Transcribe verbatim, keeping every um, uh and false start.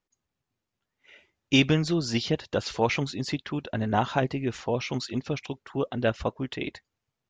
Ebenso sichert das Forschungsinstitut eine nachhaltige Forschungsinfrastruktur an der Fakultät.